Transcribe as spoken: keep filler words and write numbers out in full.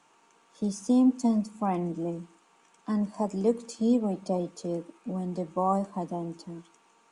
He seemed unfriendly, and had looked irritated when the boy had entered.